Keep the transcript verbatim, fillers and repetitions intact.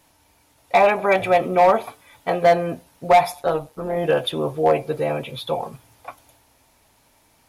Outerbridge went north and then west of Bermuda to avoid the damaging storm.